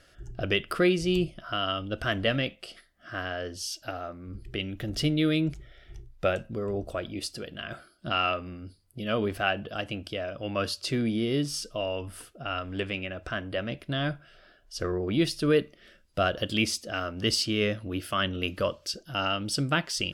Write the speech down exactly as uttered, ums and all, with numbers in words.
a bit crazy. Um, the pandemic has um, been continuing, but we're all quite used to it now. Um, you know, we've had, I think, yeah, almost two years of um, living in a pandemic now. So we're all used to it. But at least um, this year, we finally got um, some vaccine.